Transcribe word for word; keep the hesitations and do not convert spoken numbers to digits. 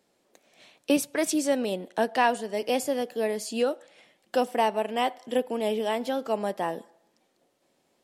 És precisament a causa d'aquesta declaració que fra Bernat reconeix l'àngel com a tal.